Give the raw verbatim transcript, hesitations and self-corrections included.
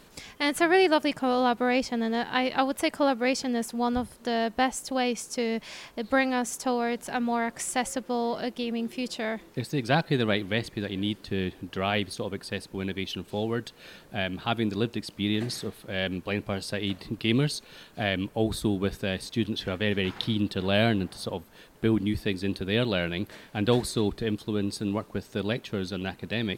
And it's a really lovely collaboration, and I, I would say collaboration is one of the best ways to bring us towards a more accessible uh, gaming future. It's exactly the right recipe that you need to drive sort of accessible innovation forward. Um, having the lived experience of um, blind farsighted gamers, um, also with uh, students who are very, very keen to learn and to sort of build new things into their learning, and also to influence and work with the lecturers and academics